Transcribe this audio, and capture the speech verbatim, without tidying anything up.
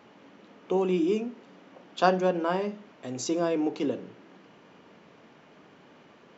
Toh Liying Chandran Nair and Singai Mukilan